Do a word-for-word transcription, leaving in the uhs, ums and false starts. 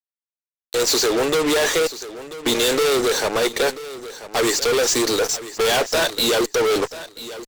En su segundo viaje, viniendo desde Jamaica, avistó las islas Beata y Alto Velo.